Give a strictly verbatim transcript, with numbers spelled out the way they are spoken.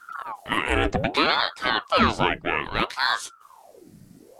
And at the beginning, it kind of feels like that, right, guys?